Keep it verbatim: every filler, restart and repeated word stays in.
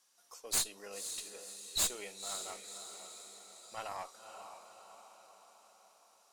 closely related to the Sui and Mahanaga.